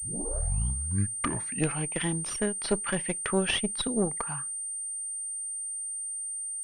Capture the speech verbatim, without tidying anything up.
auf ihrer Grenze zur Präfektur Shizuoka.